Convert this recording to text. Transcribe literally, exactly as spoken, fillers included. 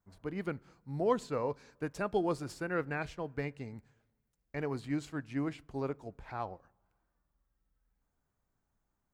But even more so, the temple was the center of national banking, and it was used for Jewish political power.